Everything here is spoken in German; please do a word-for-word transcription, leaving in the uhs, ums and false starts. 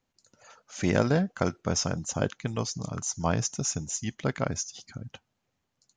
Fehrle galt bei seinen Zeitgenossen als Meister sensibler Geistigkeit.